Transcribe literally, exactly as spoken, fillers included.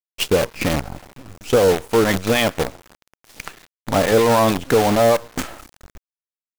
that channel. So, for an example, my aileron's going up,